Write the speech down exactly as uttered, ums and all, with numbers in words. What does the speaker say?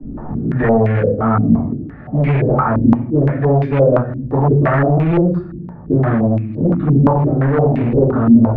the um the the the the